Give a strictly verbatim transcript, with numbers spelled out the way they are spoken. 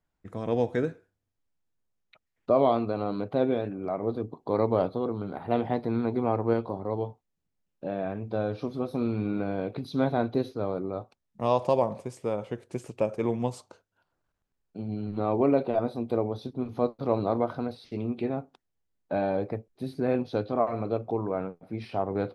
الكهرباء وكده. طبعا ده انا متابع العربيات اللي بالكهرباء، يعتبر من احلام حياتي ان انا اجيب عربيه كهرباء. آه، يعني انت شفت مثلا، آه، اكيد سمعت عن تسلا ولا؟ اه طبعا تسلا، شركة تسلا بتاعت ايلون ماسك. أمم، انا بقول لك يعني مثلا انت لو بصيت من فتره من اربع خمس سنين كده، آه، كانت تسلا هي المسيطره على المجال كله، يعني مفيش عربيات